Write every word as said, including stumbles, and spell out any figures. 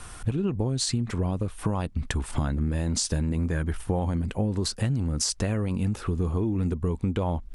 The little boy seemed rather frightened to find the man standing there before him and all those animals staring in through the hole in the broken door.